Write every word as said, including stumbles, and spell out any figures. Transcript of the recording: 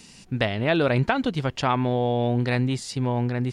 Bene, allora intanto ti facciamo un grandissimo, un grandissimo